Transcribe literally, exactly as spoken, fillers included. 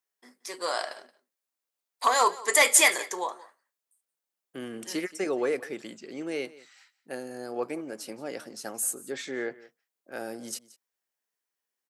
这个朋友不再见得多。嗯，其实这个我也可以理解，因为嗯、呃，我跟你的情况也很相似，就是呃以前